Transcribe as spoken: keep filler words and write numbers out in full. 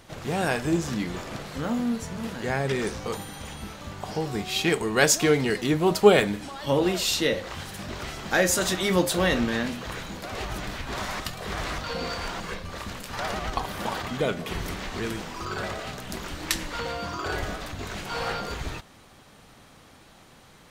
Yeah, that is you. No, it's not. Yeah, it is. Oh. Holy shit, we're rescuing your evil twin. Holy shit. I have such an evil twin, man. Oh, fuck. You gotta be kidding me. Really?